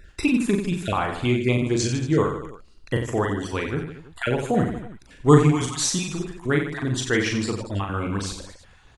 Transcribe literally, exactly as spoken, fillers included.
eighteen fifty-five, he again visited Europe, and four years later, California, where he was received with great demonstrations of honor and respect.